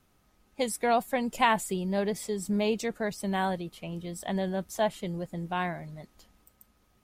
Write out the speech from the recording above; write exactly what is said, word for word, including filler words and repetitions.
His girlfriend Cassie notices major personality changes and an obsession with environment.